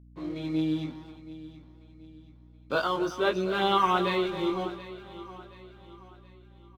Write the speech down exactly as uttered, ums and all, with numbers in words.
فأرسلنا عليهم